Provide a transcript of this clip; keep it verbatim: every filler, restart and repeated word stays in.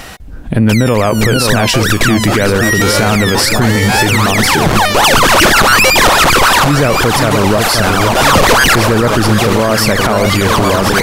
and the middle output the middle smashes output the two together for the sound of a screaming big monster. These outputs have a rough sound, because they represent the raw psychology of the